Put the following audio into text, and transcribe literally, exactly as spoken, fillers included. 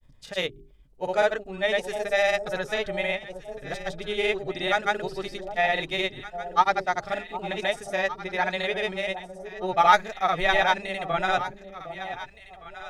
छै। ओकर उन्नैस सए सड़सठि मे राष्ट्रीय उद्यान घोषित कयल गेल आ तखन उन्नैस सए तिरानबे मे ओ बाघ अभयारण्य बनल।